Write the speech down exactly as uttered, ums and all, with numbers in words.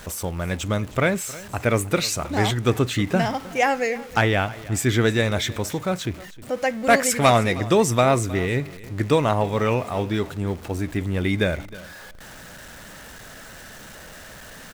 Som Management Press a teraz drž sa. No. Vieš, kto to číta? No, ja viem. A ja? Myslíš, že vedia aj naši poslucháči? To tak budú tak schválne, kto z vás vie, kto nahovoril audioknihu Pozitívne líder?